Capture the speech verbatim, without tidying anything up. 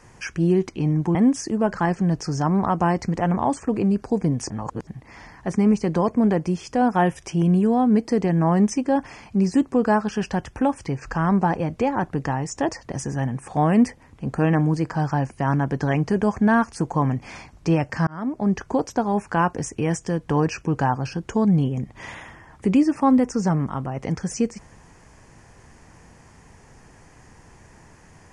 spielt in grenzübergreifende Zusammenarbeit mit einem Ausflug in die Provinz Norrücken, als nämlich der Dortmunder Dichter Ralph Tenior Mitte der neunziger in die südbulgarische Stadt Plovdiv kam, war er derart begeistert, dass er seinen Freund, den Kölner Musiker Ralf Werner, bedrängte, doch nachzukommen. Der kam und kurz darauf gab es erste deutsch-bulgarische Tourneen. Für diese Form der Zusammenarbeit interessiert sich